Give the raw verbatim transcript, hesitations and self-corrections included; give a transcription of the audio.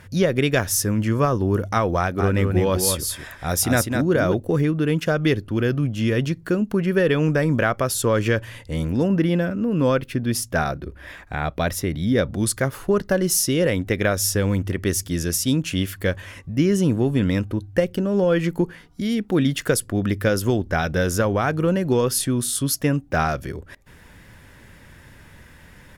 e agregação de valor ao agronegócio. A assinatura, a assinatura ocorreu durante a abertura do Dia de Campo de Verão da Embrapa Soja, em Londrina, no norte do estado. A parceria busca fortalecer a integração entre pesquisa científica, desenvolvimento tecnológico e políticas públicas voltadas ao agronegócio sustentável.